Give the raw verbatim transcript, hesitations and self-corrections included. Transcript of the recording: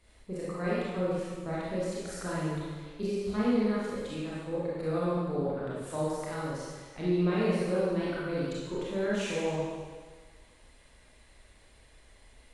With a great oath, Bradhurst exclaimed, "It is plain enough that you have brought a girl on board under false colours, and you may as well make ready to put her ashore."